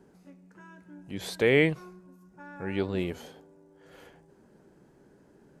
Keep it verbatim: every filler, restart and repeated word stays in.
You stay or you leave?